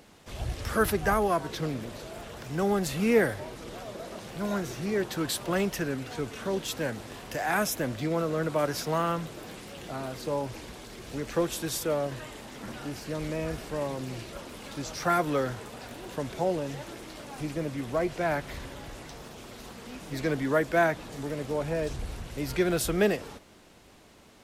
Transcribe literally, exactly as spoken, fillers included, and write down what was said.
Perfect dawah opportunities. No one's here. No one's here to explain to them, to approach them, to ask them, do you want to learn about Islam? Uh, so we approached this uh, this young man from, this traveler from Poland. He's going to be right back. He's going to be right back. And we're going to go ahead. He's giving us a minute.